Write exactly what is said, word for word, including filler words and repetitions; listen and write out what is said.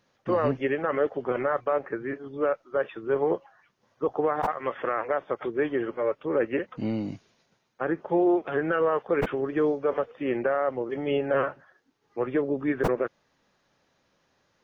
tubagira inama yo kugana banki zashyizeho zo kubaha amafaranga sako zegerejwe abaturage ariko hari n'abakoresha uburyo bw'amatsinda mu bimina mu buryo bw'ubwizero